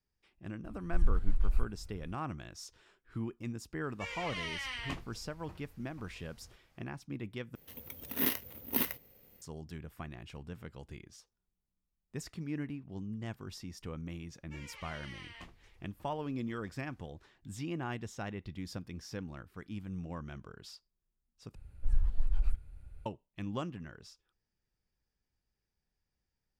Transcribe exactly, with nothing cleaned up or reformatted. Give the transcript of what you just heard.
and another member who'd prefer to stay anonymous, who, in the spirit of the holidays, paid for several gift memberships and asked me to give them due to financial difficulties. This community will never cease to amaze and inspire me. And following in your example, Z and I decided to do something similar for even more members. So, th- oh, and Londoners.